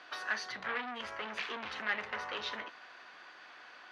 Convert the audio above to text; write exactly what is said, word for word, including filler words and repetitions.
Us to bring these things into manifestation.